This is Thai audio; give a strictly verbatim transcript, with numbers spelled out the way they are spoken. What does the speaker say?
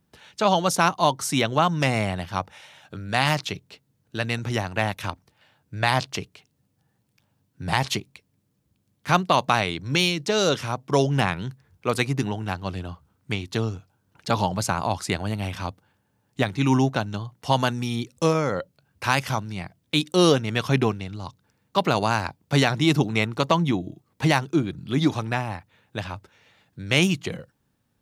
เจ้าของภาษาออกเสียงว่าแม่นะครับ magic และเน้นพยางค์แรกครับ magic magic คำต่อไป major ครับโรงหนังเราจะคิดถึงโรงหนังก่อนเลยเนาะ major เจ้าของภาษาออกเสียงว่ายังไงครับอย่างที่รู้ๆกันเนาะพอมันมี er ท้ายคำเนี่ยไอ้ er เนี่ยไม่ค่อยโดนเน้นหรอกก็แปลว่าพยางค์ที่จะถูกเน้นก็ต้องอยู่พยางค์อื่นหรืออยู่ข้างหน้านะครับ major